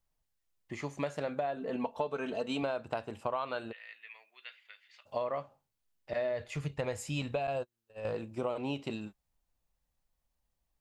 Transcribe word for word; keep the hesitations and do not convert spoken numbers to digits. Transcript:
تشوف مثلًا بقى ال المقابر القديمة بتاعة الفراعنة ال اللي موجودة في في سقارة، آآ تشوف التماثيل بقى ال الجرانيت ال